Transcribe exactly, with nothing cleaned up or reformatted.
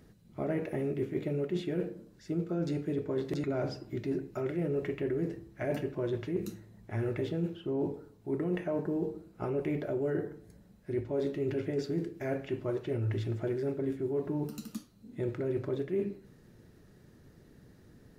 Alright, and if you can notice here, simple G P repository class, it is already annotated with add repository annotation, so we don't have to annotate our repository interface with add repository annotation. For example, if you go to employee repository,